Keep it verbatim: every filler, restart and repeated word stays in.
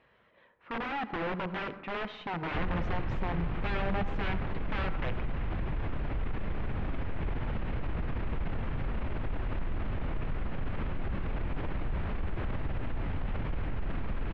For Rosalind, the white dress she wore was of some fine, soft fabric.